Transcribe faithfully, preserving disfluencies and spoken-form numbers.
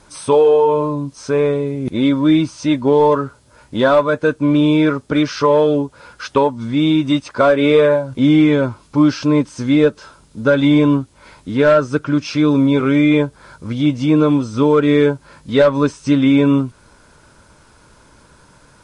Солнце и выси гор, я в этот мир пришел, чтоб видеть коре и пышный цвет долин. Я заключил миры в едином взоре, я властелин.